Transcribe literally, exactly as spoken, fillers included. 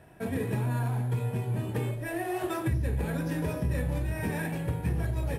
Ela me separa de você, mulher. Essa conversa